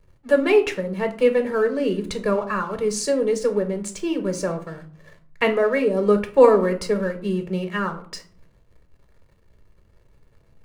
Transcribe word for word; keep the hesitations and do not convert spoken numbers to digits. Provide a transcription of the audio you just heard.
The matron had given her leave to go out as soon as the women's tea was over, and Maria looked forward to her evening out.